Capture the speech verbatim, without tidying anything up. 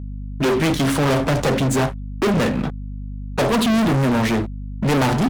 depuis qu'ils font leur pâte à pizza eux-mêmes. On continue de mieux manger. Dès mardi,